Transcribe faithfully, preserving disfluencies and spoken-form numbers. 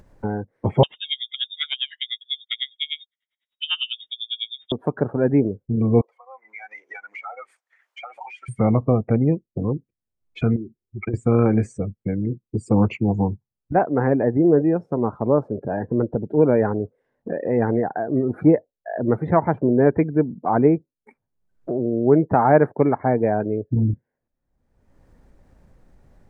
بتفكر في القديمة. بالظبط. فانا يعني يعني مش عارف مش عارف اخش في علاقه تانية، تمام، عشان بحس إن انا لسه فاهمني لسه ما عادش موضوع. لا، ما هي القديمة دي اصلا، ما خلاص انت يعني ما انت بتقول يعني يعني في ما فيش اوحش من انها تكذب عليك وانت عارف كل حاجة يعني. مم.